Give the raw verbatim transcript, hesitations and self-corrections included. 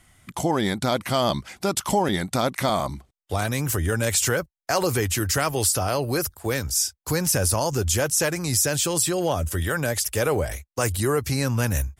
Corient dot com. That's Corient dot com. Planning for your next trip? Elevate your travel style with Quince. Quince has all the jet-setting essentials you'll want for your next getaway, like European linen,